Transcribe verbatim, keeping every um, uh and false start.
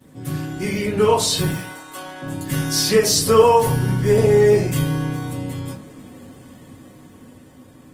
Y no sé si estoy bien.